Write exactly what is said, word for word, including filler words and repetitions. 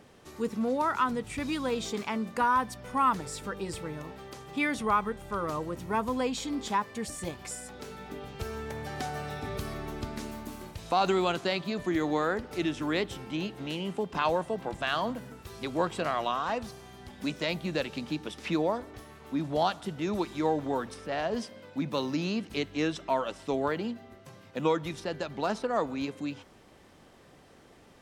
With more on the tribulation and God's promise for Israel, here's Robert Furrow with Revelation chapter six. Father, we want to thank you for your word. It is rich, deep, meaningful, powerful, profound. It works in our lives. We thank you that it can keep us pure. We want to do what your word says. We believe it is our authority. And Lord, you've said that blessed are we if we